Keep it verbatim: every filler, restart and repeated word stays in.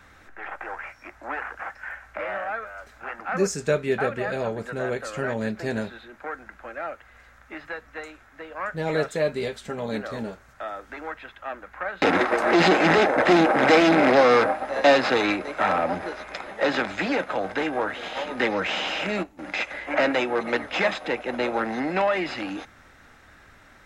they're still with us. And, uh, when this is W W L with no external antenna. This is important to point out. Is that they, they aren't now let's just, add the external antenna. Know, uh, they weren't just omnipresent. Is it, is it they, they were as a um, as a vehicle? They were they were huge and they were majestic and they were noisy.